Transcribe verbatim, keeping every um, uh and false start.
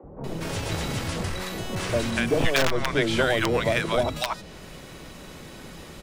And, and you definitely want to make sure you don't want to get hit by the block.